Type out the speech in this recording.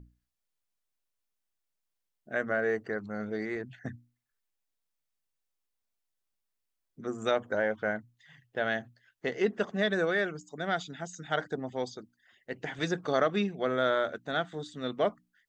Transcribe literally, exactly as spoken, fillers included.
عيب عليك يا ابن الغيين. بالظبط، ايوه فاهم. تمام. هي ايه التقنيه اليدويه اللي بستخدمها عشان احسن حركه المفاصل؟ التحفيز الكهربي ولا التنفس من البطن